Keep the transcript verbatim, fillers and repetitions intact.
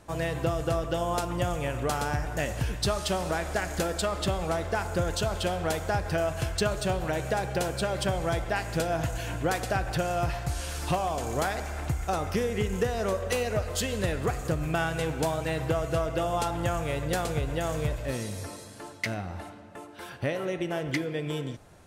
Don't, don't, don't, I'm young and right. Hey, talk chong right doctor, talk chong right doctor, talk chong right doctor, talk chong right doctor, talk chong right doctor, right doctor. Alright, 어, 그린 대로 이뤄지네. Right the money 원해. 더, 더, 더, I'm young and young and young and. 에이, 헬리리 난 유명인이.